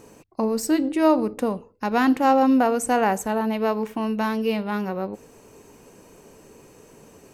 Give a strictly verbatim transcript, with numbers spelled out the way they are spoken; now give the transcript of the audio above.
Obusujju obuto abantu abamu babusalaasala ne babufumba ng'enva nga babu